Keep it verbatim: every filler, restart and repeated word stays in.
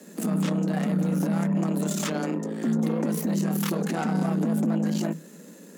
Verwunder, ey, wie sagt man so schön, du bist nicht auf Zucker, aber wirft man dich in